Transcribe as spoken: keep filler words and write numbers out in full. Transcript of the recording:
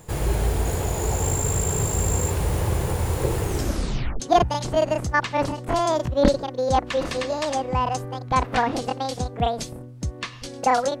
Yeah, thanks to the small percentage, really can be appreciated. Let us thank God for His amazing grace. Though we